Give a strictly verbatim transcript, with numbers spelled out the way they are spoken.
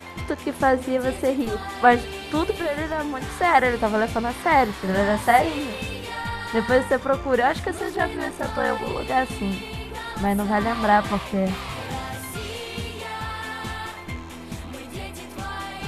tudo que fazia você rir. Mas tudo pra ele era muito sério, ele tava levando a sério, ele era serinho. Depois você procura, eu acho que você já viu esse ator em algum lugar assim. Mas não vai lembrar porque...